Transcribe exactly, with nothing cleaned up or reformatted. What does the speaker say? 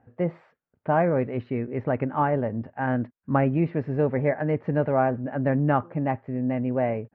This thyroid issue is like an island, and my uterus is over here and it's another island, and they're not connected in any way.